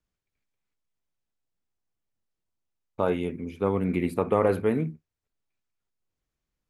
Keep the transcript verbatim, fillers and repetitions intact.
طيب مش دوري انجليزي، طب دوري اسباني؟